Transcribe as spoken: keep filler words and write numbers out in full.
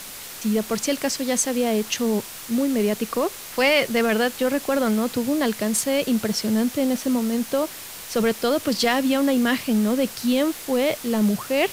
Si de por sí el caso ya se había hecho muy mediático, fue de verdad, yo recuerdo, ¿no? Tuvo un alcance impresionante en ese momento. Sobre todo, pues ya había una imagen, ¿no? De quién fue la mujer